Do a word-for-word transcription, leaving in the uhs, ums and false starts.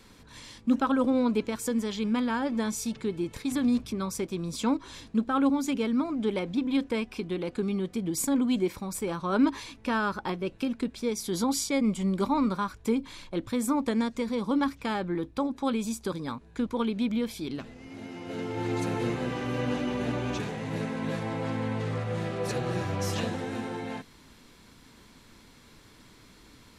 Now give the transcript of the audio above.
Nous parlerons des personnes âgées malades ainsi que des trisomiques dans cette émission. Nous parlerons également de la bibliothèque de la communauté de Saint-Louis des Français à Rome, car avec quelques pièces anciennes d'une grande rareté, elle présente un intérêt remarquable tant pour les historiens que pour les bibliophiles.